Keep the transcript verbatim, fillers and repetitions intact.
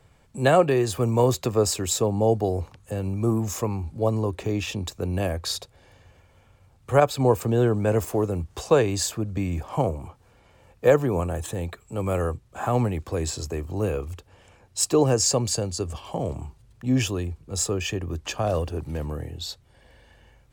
Nowadays, when most of us are so mobile and move from one location to the next, perhaps a more familiar metaphor than place would be home. Everyone, I think, no matter how many places they've lived, still has some sense of home, usually associated with childhood memories.